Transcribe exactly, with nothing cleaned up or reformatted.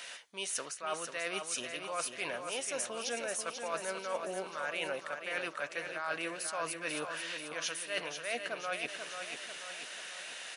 Misa u slavu Devici ili Gospina misa služena je svakodnevno u Marijinoj kapeli u katedrali u Salisburyu. Još od srednjeg veka mnogi